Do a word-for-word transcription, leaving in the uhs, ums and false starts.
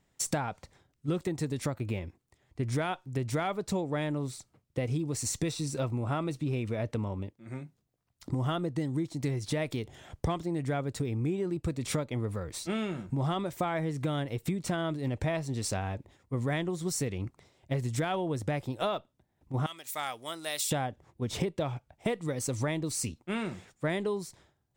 stopped, looked into the truck again. The, dri- the driver told Randles that he was suspicious of Muhammad's behavior at the moment. Mm-hmm. Muhammad then reached into his jacket, prompting the driver to immediately put the truck in reverse. Mm. Muhammad fired his gun a few times in the passenger side, where Randles was sitting. As the driver was backing up, Muhammad fired one last shot, which hit the headrest of Randles' seat. Mm. Randles